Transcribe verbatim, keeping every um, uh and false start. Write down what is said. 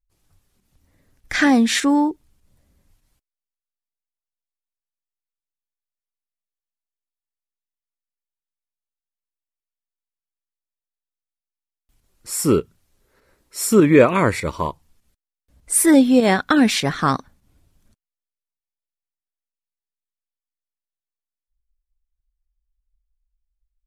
看书，四，四月二十号。四月二十号。